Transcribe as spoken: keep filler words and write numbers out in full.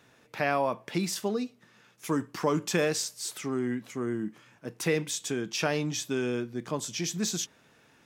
power peacefully through protests, through through attempts to change the, the constitution. This is